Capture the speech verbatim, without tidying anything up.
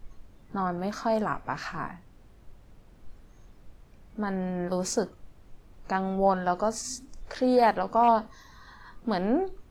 นอนไม่ค่อยหลับอะค่ะมันรู้สึกกังวลแล้วก็เครียดแล้วก็เหมือน